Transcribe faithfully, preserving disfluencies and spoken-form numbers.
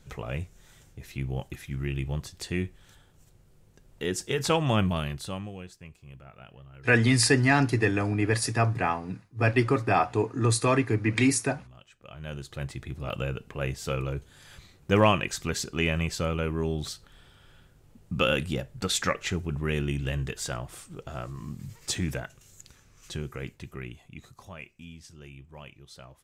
play if you want, if you really wanted to. It's, it's on my mind, so I'm always thinking about that when I... Tra gli insegnanti della Università Brown va ricordato lo storico e biblista. But I know there's plenty of people out there that play solo. There aren't explicitly any solo rules, but yeah, the structure would really lend itself um, to that to a great degree. You could quite easily write yourself